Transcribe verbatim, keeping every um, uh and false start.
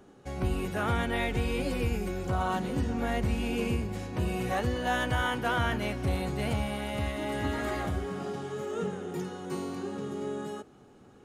நீதானடி வானில் மதி நீ அல்ல நான் தானே தேந்தேன்